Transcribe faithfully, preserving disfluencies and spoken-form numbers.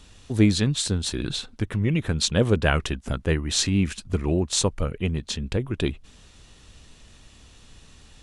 In these instances, the communicants never doubted that they received the Lord's Supper in its integrity.